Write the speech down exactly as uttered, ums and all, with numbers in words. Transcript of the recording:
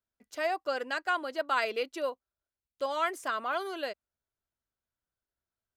वाच्छायो करनाका म्हजे बायलेच्यो. तोंड सांबाळून उलय.